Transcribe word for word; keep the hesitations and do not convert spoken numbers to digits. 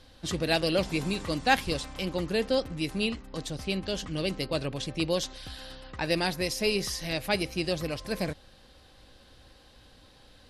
Han superado los diez mil contagios, en concreto diez mil ochocientos noventa y cuatro positivos, además de seis eh, fallecidos de los trece